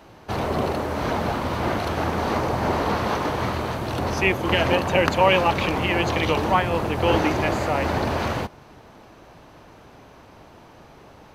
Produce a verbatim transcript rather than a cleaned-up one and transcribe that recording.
See if we get a bit of territorial action here. It's going to go right over the Goldie's nest site.